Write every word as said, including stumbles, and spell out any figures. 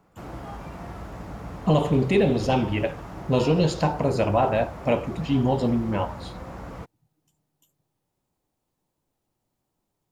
A la frontera amb Zàmbia, la zona està preservada per a protegir molts animals.